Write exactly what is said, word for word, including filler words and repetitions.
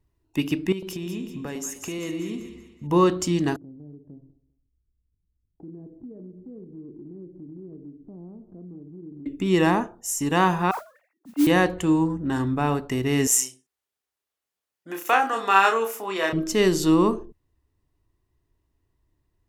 pikipiki, baiskeli, boti na kadhalika. Kuna pia michezo inayotumia vifaa kama vile mipira, silaha, viatu na mbao telezi. Mifano maarufu ya mchezo